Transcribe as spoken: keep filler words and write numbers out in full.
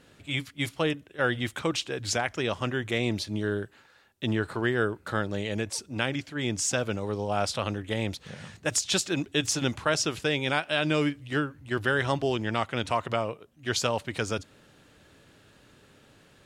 You've you've played or you've coached exactly one hundred games in your in your career currently, and it's ninety-three and seven over the last one hundred games. Yeah. That's just an, it's an impressive thing, and I, I know you're you're very humble and you're not going to talk about yourself because that's